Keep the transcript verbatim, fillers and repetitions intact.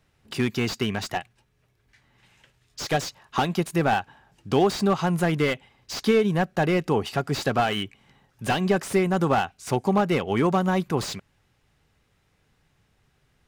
求刑していました。しかし判決では、同種の犯罪で死刑になった例と比較した場合、残虐性などはそこまで及ばないとします。